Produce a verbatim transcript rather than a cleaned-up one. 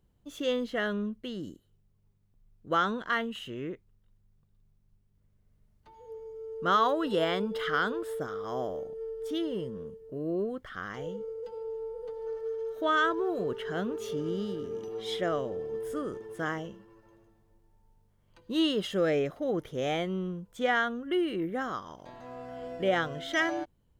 先生毕，王安石。茅檐长扫净无苔，花木成畦手自栽。一水护田将绿绕，两山